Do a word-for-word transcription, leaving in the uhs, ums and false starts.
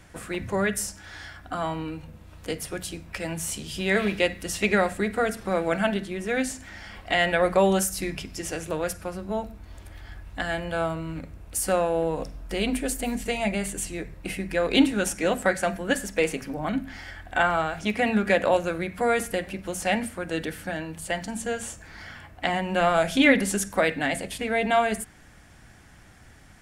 of reports. Um, that's what you can see here. We get this figure of reports per one hundred users, and our goal is to keep this as low as possible. And um, so the interesting thing, I guess, is you, if you go into a skill, for example, this is Basics one, uh, you can look at all the reports that people send for the different sentences. And uh, here, this is quite nice. Actually, right now, it's